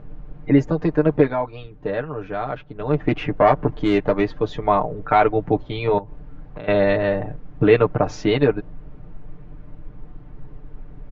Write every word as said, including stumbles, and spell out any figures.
Eles estão tentando pegar alguém interno já, acho que não efetivar, porque talvez fosse uma, um cargo um pouquinho é, pleno para sênior.